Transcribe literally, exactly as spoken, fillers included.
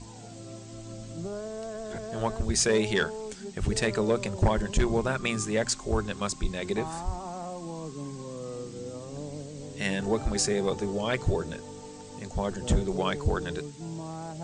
And what can we say here? If we take a look in quadrant two, well, that means the x-coordinate must be negative. And what can we say about the y-coordinate? In quadrant two, the y-coordinate